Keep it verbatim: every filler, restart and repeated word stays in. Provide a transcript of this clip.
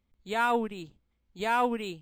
Yauri, Yauri.